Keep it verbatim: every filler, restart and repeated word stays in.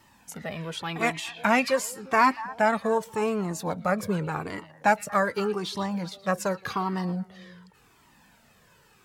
to the English language. I just, that that whole thing is what bugs me about it. That's our English language. That's our common